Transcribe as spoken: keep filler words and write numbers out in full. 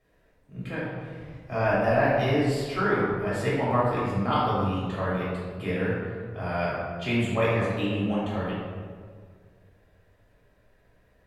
Okay. Uh, that is true. Uh, Saquon Barkley is not the leading target getter. Uh, James White has eighty-one target